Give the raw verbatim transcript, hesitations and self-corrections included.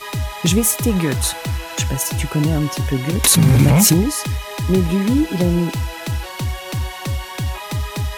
Je vais citer Goethe. Je sais pas si tu connais un petit peu Goethe, mmh. Maximus, mais lui, il a une